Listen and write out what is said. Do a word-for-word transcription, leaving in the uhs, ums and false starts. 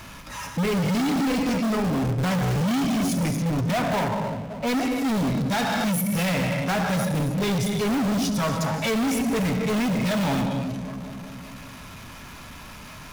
May He make it known that He is with you. Therefore, anything that is there, that has been placed, any witch doctor, any spirit, any demon,